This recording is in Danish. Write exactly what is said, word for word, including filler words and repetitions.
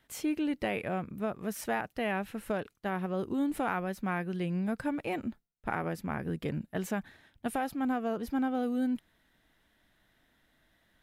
artikel i dag om, hvor, hvor svært det er for folk, der har været uden for arbejdsmarkedet længe, at komme ind på arbejdsmarkedet igen. Altså, når først man har været, hvis man har været uden